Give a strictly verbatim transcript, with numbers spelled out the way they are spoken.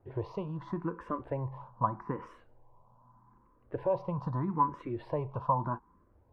receive should look something like this. The first thing to do once you've saved the folder